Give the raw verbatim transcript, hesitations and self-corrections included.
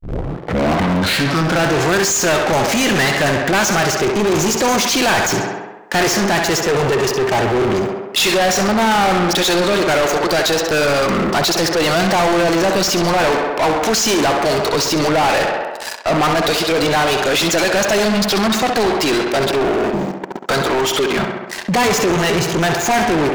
Și într-adevăr să confirme că în plasma respectivă există oscilații. Care sunt aceste unde despre care vorbim? Și de asemenea, cercetătorii care au făcut acest, acest experiment au realizat o simulare, au, au pus ei la punct o simulare magnetohidrodinamică și înțeleg că asta e un instrument foarte util pentru, pentru studiu. Da, este un instrument foarte util.